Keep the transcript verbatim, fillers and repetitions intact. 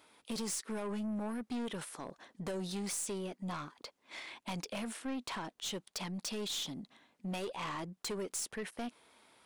It is growing more beautiful, though you see it not, and every touch of temptation may add to its perfection.